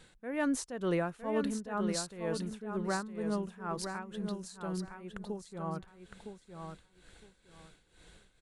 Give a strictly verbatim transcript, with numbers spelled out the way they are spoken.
Very unsteadily I followed him down the stairs and through the rambling old house out into the stone-paved courtyard.